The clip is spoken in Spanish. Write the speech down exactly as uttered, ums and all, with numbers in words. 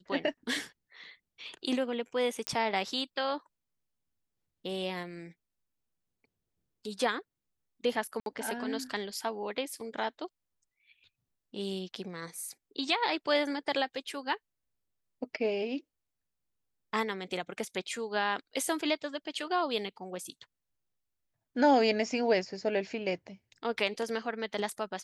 Bueno, y luego le puedes echar ajito eh, am, y ya, dejas como que se Ah, conozcan los sabores un rato. ¿Y qué más? Y ya, ahí puedes meter la pechuga. ok. Ah, no, mentira, porque es pechuga. ¿Son filetes de pechuga o viene con huesito? No, viene sin hueso, es solo el filete. Ok, entonces mejor mete las papas